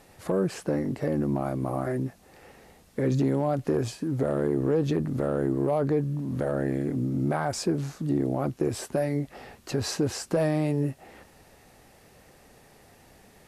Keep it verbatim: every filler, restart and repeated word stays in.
First thing came to my mind is, do you want this very rigid, very rugged, very massive? Do you want this thing to sustain